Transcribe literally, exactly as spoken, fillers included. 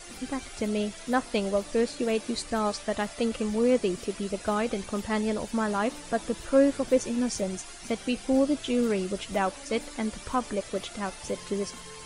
Back to me, nothing will persuade you stars that I think him worthy to be the guide and companion of my life, but the proof of his innocence, set before the jury which doubts it, and the public which doubts it to this